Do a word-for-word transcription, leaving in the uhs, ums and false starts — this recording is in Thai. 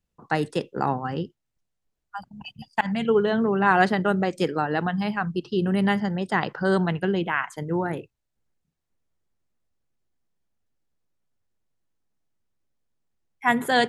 ไปเจ็ดร้อยสมัยที่ฉันไม่รู้เรื่องรู้ราวแล้วฉันโดนใบเจ็ดร้อยแล้วมันให้ทำพิธีนู่นนี่นั่นฉันไม่จ่ายเพิ่มมันก็เลยด่าฉันด้วยฉันเซิร์ช